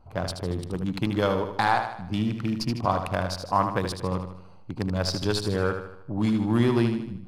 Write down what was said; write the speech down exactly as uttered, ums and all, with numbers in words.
podcast page, but you can go at the P T Podcast on Facebook. You can message us there. We really